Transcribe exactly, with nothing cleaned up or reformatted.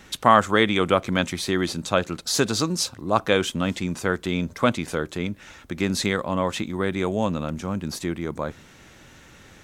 part radio documentary series entitled Citizens, Lockout nineteen thirteen to twenty thirteen, begins here on R T E Radio one, and I'm joined in studio by